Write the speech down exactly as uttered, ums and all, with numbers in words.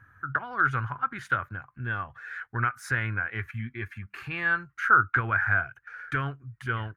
dollars on hobby stuff now. No, we're not saying that. If you if you can, sure, go ahead. Don't don't